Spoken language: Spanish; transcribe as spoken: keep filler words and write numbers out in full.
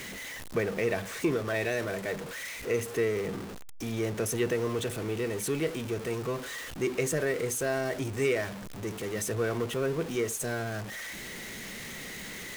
Bueno, era, mi mamá era de Maracaibo. Este, y entonces yo tengo mucha familia en el Zulia y yo tengo de esa, esa idea de que allá se juega mucho béisbol y esa...